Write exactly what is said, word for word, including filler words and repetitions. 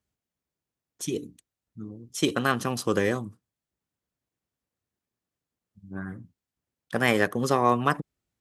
Chị chị có nằm trong số đấy không? Đấy. Cái này là cũng do mắt